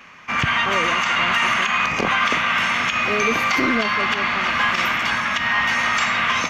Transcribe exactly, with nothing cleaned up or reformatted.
Oh ya, sekarang selesai. Jadi sudah selesai.